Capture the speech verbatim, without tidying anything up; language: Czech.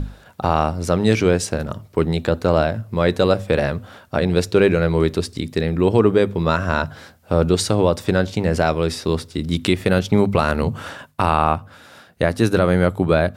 a zaměřuje se na podnikatele, majitele firem a investory do nemovitostí, kterým dlouhodobě pomáhá dosahovat finanční nezávislosti díky finančnímu plánu. A já tě zdravím, Jakube,